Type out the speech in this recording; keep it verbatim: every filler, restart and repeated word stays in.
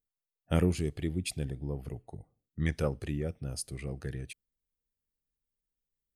Оружие привычно легло в руку. Металл приятно остужал горячий.